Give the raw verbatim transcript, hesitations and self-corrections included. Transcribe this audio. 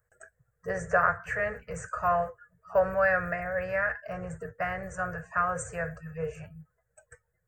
This doctrine is called homoeomeria and it depends on the fallacy of division.